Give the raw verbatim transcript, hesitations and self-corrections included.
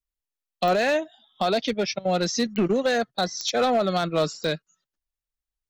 آره؟ حالا که به شما رسید دروغه، پس چرا مال من راسته؟